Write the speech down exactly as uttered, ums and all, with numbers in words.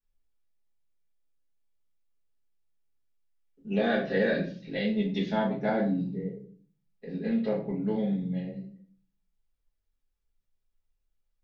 لا بتهيألي، لأن الدفاع بتاع ال- الإنتر كلهم